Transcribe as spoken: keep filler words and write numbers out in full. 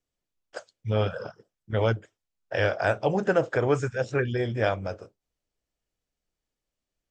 لا نودي. أيوة، اموت انا في كروزة اخر الليل دي عامة.